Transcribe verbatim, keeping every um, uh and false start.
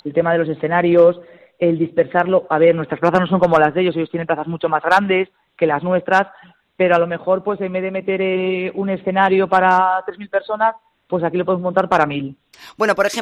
el tema de los escenarios, el dispersarlo. A ver, nuestras plazas no son como las de ellos, ellos tienen plazas mucho más grandes que las nuestras, pero a lo mejor, pues en vez de meter eh, un escenario para tres mil personas, pues aquí lo podemos montar para mil. Bueno, por ejemplo,